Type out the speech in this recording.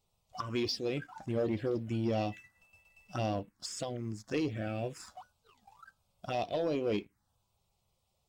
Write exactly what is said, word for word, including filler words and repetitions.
obviously. You already heard the uh, uh, sounds they have. Uh, oh, wait, wait.